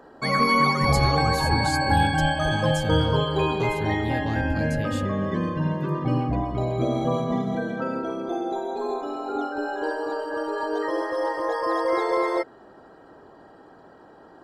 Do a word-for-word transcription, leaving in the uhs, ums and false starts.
The town was first named Pomatanui after a nearby plantation.